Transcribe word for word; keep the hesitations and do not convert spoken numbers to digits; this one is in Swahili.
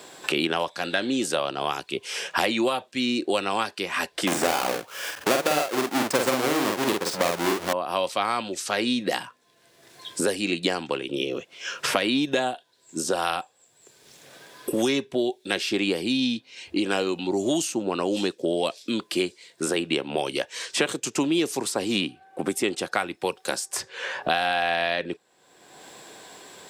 inawakandamiza wanawake, haiwapi wanawake haki zao. Labda mtazamo huu unakuja kwa sababu hawafahamu faida za hili jambo lenyewe, faida za kuwepo na sheria hii inayomruhusu mwanaume kuoa mke zaidi ya mmoja. Sheikh, tutumie fursa hii kupitia Ncha Kali Podcast uh,